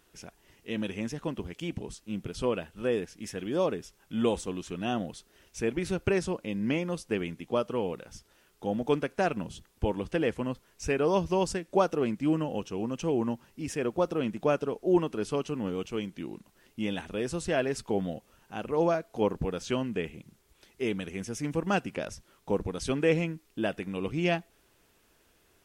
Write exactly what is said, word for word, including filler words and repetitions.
O sea, emergencias con tus equipos, impresoras, redes y servidores, lo solucionamos. Servicio expreso en menos de veinticuatro horas. ¿Cómo contactarnos? Por los teléfonos cero dos uno dos, cuatro dos uno, ocho uno ocho uno y cero cuatro dos cuatro, uno tres ocho, nueve ocho dos uno. Y en las redes sociales como arroba Corporación Degen. Emergencias informáticas. Corporación Degen, la tecnología